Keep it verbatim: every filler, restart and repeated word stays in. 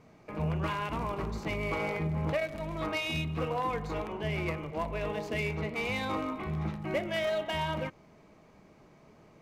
Going right on in sin. They're gonna meet the Lord someday, and what will they say to him? Then they'll bow their